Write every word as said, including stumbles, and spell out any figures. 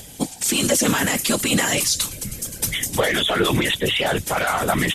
fin de semana. ¿Qué opina de esto? Bueno, un saludo muy especial para la mesa